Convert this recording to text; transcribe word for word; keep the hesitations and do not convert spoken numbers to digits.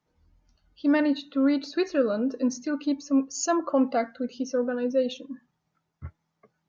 He managed to reach Switzerland and still keep some, some contact with his organization.